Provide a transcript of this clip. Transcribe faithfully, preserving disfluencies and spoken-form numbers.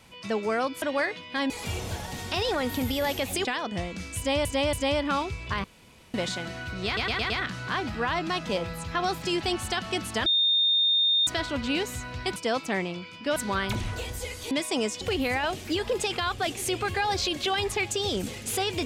The world's to work. I'm. Anyone can be like a super childhood. Stay, stay, stay at home. I have ambition. Yeah, yeah, yeah, yeah. I bribe my kids. How else do you think stuff gets done? Special juice? It's still turning. Goat's wine. Missing is Superhero. You can take off like Supergirl as she joins her team. Save the